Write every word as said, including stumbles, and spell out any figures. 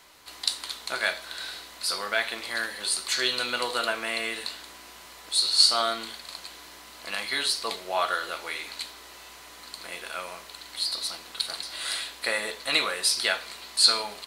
Okay, so we're back in here. Here's the tree in the middle that I made. There's the sun. And now here's the water that we made. Oh, I'm still saying the defense. Okay, anyways, yeah. So